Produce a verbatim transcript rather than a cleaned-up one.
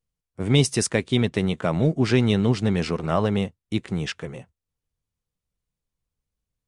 Вместе с какими-то никому уже не нужными журналами и книжками.